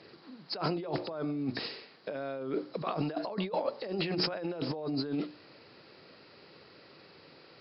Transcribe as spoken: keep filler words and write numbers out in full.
Sachen, die auch beim äh, an der Audio-Engine verändert worden sind.